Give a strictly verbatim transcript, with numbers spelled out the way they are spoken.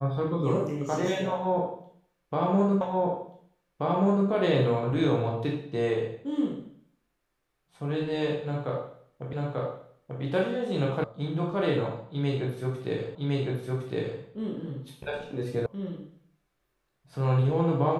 あ、そういうこと。カレーの、バーモントの、バーモントカレーのルーを持ってって、うん。それで、なんか、なんか、イタリア人のカインドカレーのイメージが強くて、イメージが強くて、うんうん。好きらしいんですけど、うん。その日本のバー